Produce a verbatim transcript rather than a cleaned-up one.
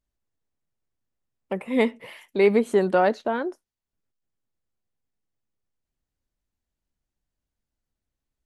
Okay. Lebe ich in Deutschland?